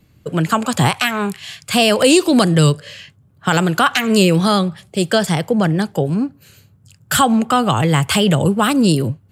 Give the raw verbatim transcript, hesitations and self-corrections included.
mình không có thể ăn theo ý của mình được, hoặc là mình có ăn nhiều hơn thì cơ thể của mình nó cũng không có gọi là thay đổi quá nhiều.